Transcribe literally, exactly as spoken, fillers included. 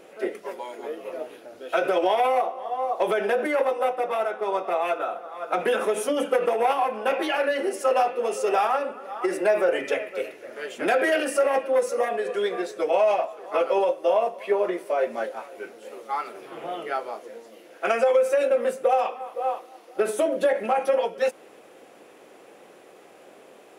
Ad-du'a of a Nabi of Allah Tabaraka wa Ta'ala, and bil khusus the du'a of Nabi alayhi salatu wa salam is never rejected. Nabi alayhi salatu wa salam is doing this du'a, that, oh Allah, purify my Ahlul Bayt. And as I was saying, the misdaq, the subject matter of this